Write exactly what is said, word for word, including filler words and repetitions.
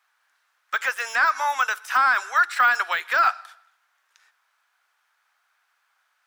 Because in that moment of time, we're trying to wake up.